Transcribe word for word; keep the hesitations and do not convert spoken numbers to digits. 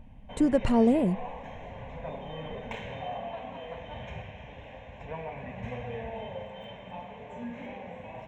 To the Palais.